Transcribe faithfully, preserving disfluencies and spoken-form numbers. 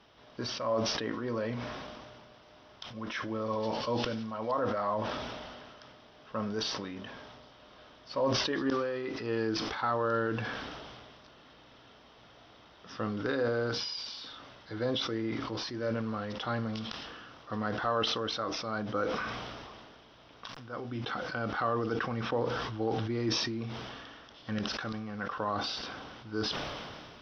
this solid state relay, which will open my water valve from this lead. Solid state relay is powered from this. Eventually you'll see that in my timing or my power source outside, but that will be t uh, powered with a twenty-four volt V A C, and it's coming in across this